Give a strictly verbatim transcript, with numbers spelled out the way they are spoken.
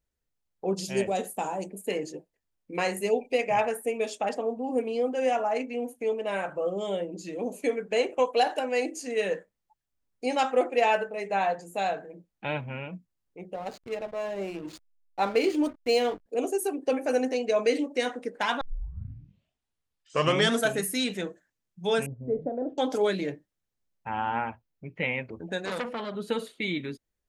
Ou desliga o É. Wi-Fi, que seja. Mas eu pegava assim, meus pais estavam dormindo, eu ia lá e via um filme na Band, um filme bem completamente inapropriado para a idade, sabe? Uhum. Então acho que era mais. Ao mesmo tempo, eu não sei se eu estou me fazendo entender, ao mesmo tempo que estava Sim, menos sim. acessível, você Uhum. tinha menos controle, Ah, entendo. entendeu? Você fala dos seus filhos.